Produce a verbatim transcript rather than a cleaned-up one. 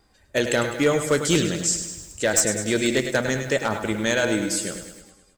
El campeón fue Quilmes, que ascendió directamente a Primera División.